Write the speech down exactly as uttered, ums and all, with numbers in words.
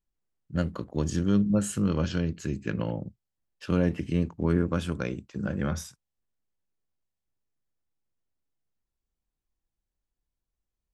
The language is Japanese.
なんかこう自分が住む場所についての将来的にこういう場所がいいっていうのあります？